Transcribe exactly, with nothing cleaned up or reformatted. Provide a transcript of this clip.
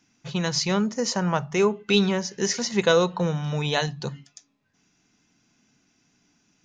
La marginación de San Mateo Piñas es clasificado como muy alto.